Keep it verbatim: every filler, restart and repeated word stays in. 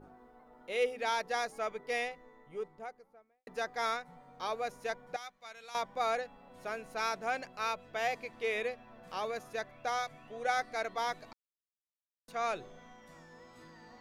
एहि राजा सबकेँ युद्धक समय जकाँ आवश्यकता पड़ला पर संसाधन आ पैक केर आवश्यकता पूरा करबाक छल।